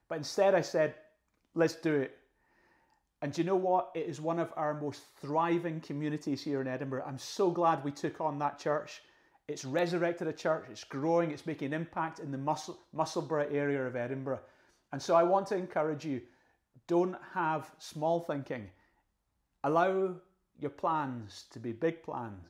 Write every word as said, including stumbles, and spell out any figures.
But instead I said, let's do it. And do you know what? It is one of our most thriving communities here in Edinburgh. I'm so glad we took on that church. It's resurrected a church, it's growing, it's making an impact in the Musel, Musselburgh area of Edinburgh. And so I want to encourage you, don't have small thinking. Allow your plans to be big plans.